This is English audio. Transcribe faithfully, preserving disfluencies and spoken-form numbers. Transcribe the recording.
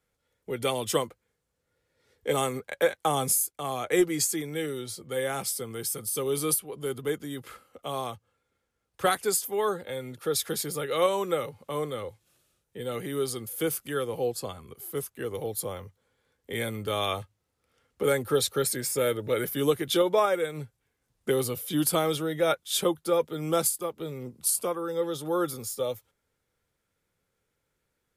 with Donald Trump. And on on uh, A B C News, they asked him, they said, so is this what the debate that you uh, practiced for? And Chris Christie's like, oh, no, oh, no. You know, he was in fifth gear the whole time, the fifth gear the whole time. And, uh, but then Chris Christie said, but if you look at Joe Biden, there was a few times where he got choked up and messed up and stuttering over his words and stuff.